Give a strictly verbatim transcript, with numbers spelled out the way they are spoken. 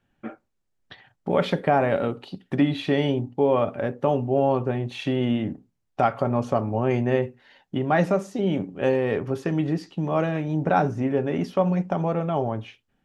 Poxa, cara, que triste, hein? Pô, é tão bom a gente estar com a nossa mãe, né? E mais assim, é, você me disse que mora em Brasília, né? E sua mãe tá morando aonde?